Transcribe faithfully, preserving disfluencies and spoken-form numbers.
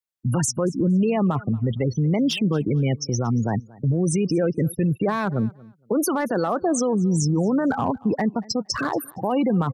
Was wollt ihr mehr machen? Mit welchen Menschen wollt ihr mehr zusammen sein? Wo seht ihr euch in fünf Jahren? Und so weiter. Lauter so Visionen auch, die einfach total Freude machen.